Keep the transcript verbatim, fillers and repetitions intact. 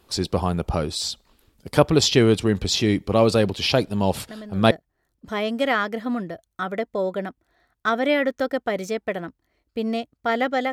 boxes behind the posts. A couple of stewards were in pursuit, but I was able to shake them off and make... ഭയങ്കര ആഗ്രഹമുണ്ട് അവിടെ പോകണം, അവരെ അടുത്തൊക്കെ പരിചയപ്പെടണം, പിന്നെ പല പല